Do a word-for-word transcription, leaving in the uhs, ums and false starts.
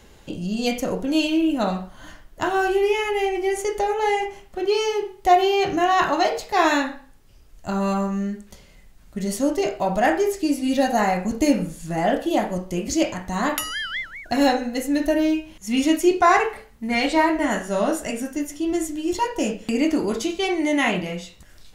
jí něco úplně jiného. Ahoj Juliane, viděl jsi tohle? Podívej, tady je malá ovečka. Um, kde jsou ty opravdický zvířata, jako ty velký, jako tygři a tak? Um, my jsme tady zvířecí park, ne žádná zoo s exotickými zvířaty. Nikdy tu určitě nenajdeš.